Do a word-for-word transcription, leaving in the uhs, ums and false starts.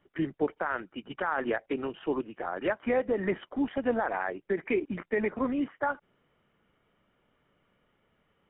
più importanti d'Italia e non solo d'Italia, chiede le scuse della RAI, perché il telecronista